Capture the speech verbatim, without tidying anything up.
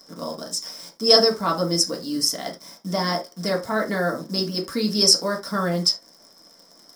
vulvas. The other problem is what you said, that their partner, maybe a previous or current